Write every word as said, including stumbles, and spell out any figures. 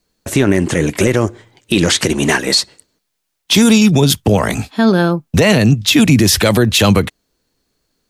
entre el clero y los criminales. Judy was boring. Hello. Then Judy discovered Chumba.